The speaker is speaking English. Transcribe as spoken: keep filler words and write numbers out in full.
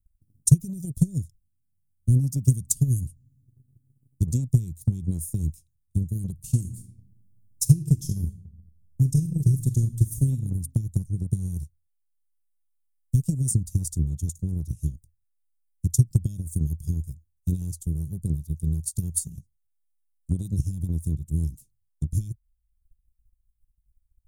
Take another pill. I need to give it time. The deep ache made me think, I'm going to puke. Take it, Joe. My dad would have to do up to three when his back got really bad. Becky wasn't testing me, just wanted to help. I took the bottle from my pocket and asked her to open it at the next stop sign. We didn't have anything to drink. The pack